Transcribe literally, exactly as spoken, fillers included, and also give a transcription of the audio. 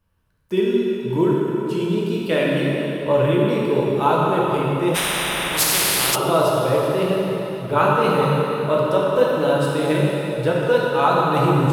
तिल, गुड़, चीनी की कैंडी और रेवड़ी को आग में फेंकते हैं, उसके आसपास बैठते हैं, गाते हैं और तब तक नाचते हैं जब तक आग नहीं बुझती।